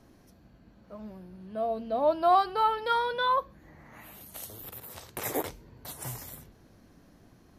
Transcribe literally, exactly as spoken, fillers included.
Oh, no, no, no, no, no, no.